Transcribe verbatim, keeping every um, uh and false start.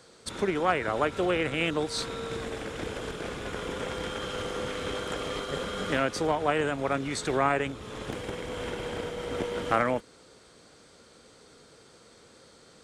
It's pretty light. I like the way it handles. You know, it's a lot lighter than what I'm used to riding. I don't know if